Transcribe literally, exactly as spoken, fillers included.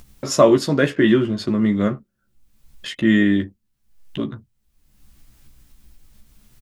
Saúde são dez períodos, né, se eu não me engano. Acho que tudo.